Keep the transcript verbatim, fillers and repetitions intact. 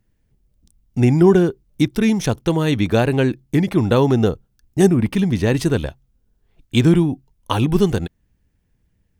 നിന്നോട് ഇത്രയും ശക്തമായ വികാരങ്ങൾ എനിക്ക് ഉണ്ടാവുമെന്ന് ഞാൻ ഒരിക്കലും വിചാരിച്ചതല്ല. ഇതൊരു അത്ഭുതം തന്നെ!